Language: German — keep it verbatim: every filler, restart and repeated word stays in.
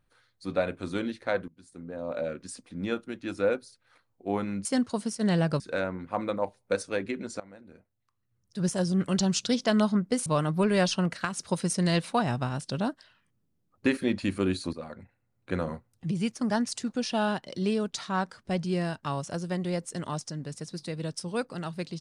so deine Persönlichkeit, du bist mehr äh, diszipliniert mit dir selbst und bisschen professioneller geworden. Ähm, haben dann auch bessere Ergebnisse am Ende. Du bist also unterm Strich dann noch ein bisschen geworden, obwohl du ja schon krass professionell vorher warst, oder? Definitiv, würde ich so sagen. Genau. Wie sieht so ein ganz typischer Leo-Tag bei dir aus? Also wenn du jetzt in Austin bist, jetzt bist du ja wieder zurück und auch wirklich